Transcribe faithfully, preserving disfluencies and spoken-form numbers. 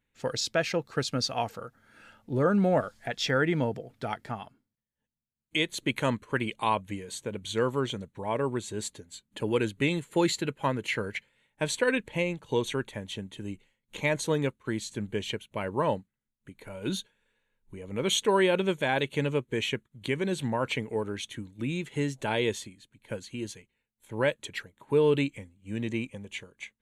for a special Christmas offer. Learn more at charity mobile dot com. It's become pretty obvious that observers in the broader resistance to what is being foisted upon the church have started paying closer attention to the canceling of priests and bishops by Rome, because we have another story out of the Vatican of a bishop given his marching orders to leave his diocese because he is a threat to tranquility and unity in the church.